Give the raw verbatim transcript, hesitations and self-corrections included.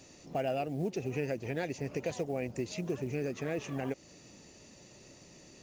para dar muchas soluciones adicionales, en este caso cuarenta y cinco soluciones adicionales, es una